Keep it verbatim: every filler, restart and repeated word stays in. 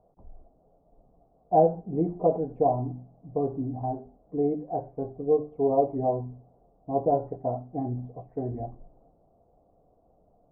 As leafcutter John Burton has played at festivals throughout Europe, North Africa and Australia.